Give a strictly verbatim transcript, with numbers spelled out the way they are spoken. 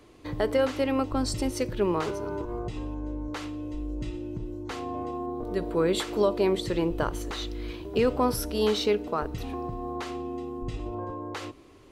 até obterem uma consistência cremosa. Depois, coloquem a mistura em taças. Eu consegui encher quatro.